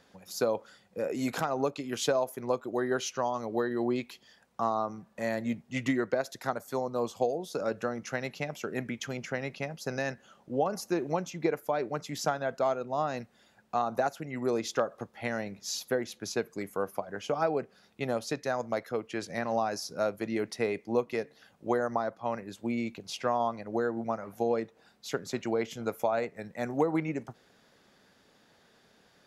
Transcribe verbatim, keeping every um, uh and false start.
with. So uh, you kind of look at yourself and look at where you're strong and where you're weak, um, and you, you do your best to kind of fill in those holes uh, during training camps or in between training camps. And then once the once you get a fight, once you sign that dotted line, um, that's when you really start preparing very specifically for a fighter. So I would, you know, sit down with my coaches, analyze uh, videotape, look at where my opponent is weak and strong, and where we want to avoid certain situations of the fight, and and where we need to.